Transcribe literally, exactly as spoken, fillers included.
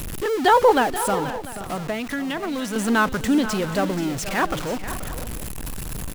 Then double that sum. A banker never loses an opportunity of doubling his capital.